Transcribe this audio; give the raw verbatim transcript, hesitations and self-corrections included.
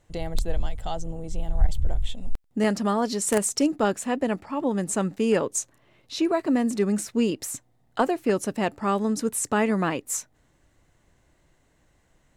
damage that it might cause in Louisiana rice production. The entomologist says stink bugs have been a problem in some fields. She recommends doing sweeps. Other fields have had problems with spider mites.